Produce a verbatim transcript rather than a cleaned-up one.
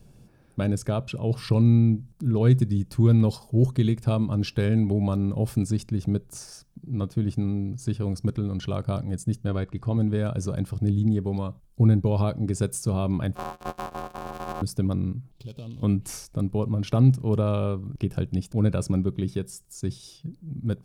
Ich meine, es gab auch schon Leute, die Touren noch hochgelegt haben an Stellen, wo man offensichtlich mit natürlichen Sicherungsmitteln und Schlaghaken jetzt nicht mehr weit gekommen wäre. Also einfach eine Linie, wo man ohne einen Bohrhaken gesetzt zu haben, einfach müsste man klettern und dann bohrt man Stand oder geht halt nicht, ohne dass man wirklich jetzt sich mit